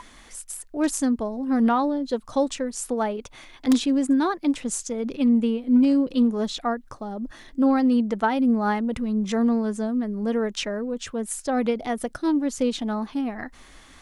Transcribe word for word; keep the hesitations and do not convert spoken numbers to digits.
were simple, her knowledge of culture slight, and she was not interested in the New English Art Club, nor in the dividing line between journalism and literature, which was started as a conversational hare.